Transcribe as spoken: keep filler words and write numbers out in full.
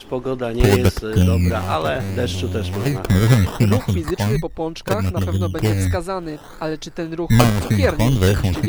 Pogoda nie jest dobra, ale deszczu też można. Ruch fizyczny po pączkach na pewno będzie wskazany, ale czy ten ruch cukierny